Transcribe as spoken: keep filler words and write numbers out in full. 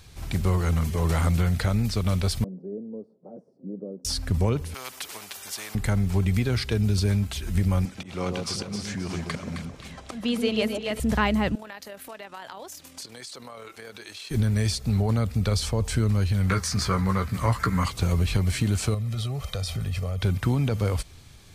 die Bürgerinnen und Bürger handeln kann, sondern dass man sehen muss, was jeweils gewollt wird und sehen kann, wo die Widerstände sind, wie man die Leute zusammenführen kann. Und wie sehen jetzt die letzten dreieinhalb Monate vor der Wahl aus? Zunächst einmal werde ich in den nächsten Monaten das fortführen, was ich in den letzten zwei Monaten auch gemacht habe. Ich habe viele Firmen besucht, das will ich weiterhin tun, dabei auch